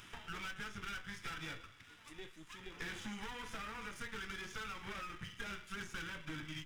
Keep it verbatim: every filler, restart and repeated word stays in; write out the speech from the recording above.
le matin c'est la crise cardiaque. Il est foutu, et souvent ça arrange à ce que les médecins l'envoient à l'hôpital très célèbre de l'Amérique.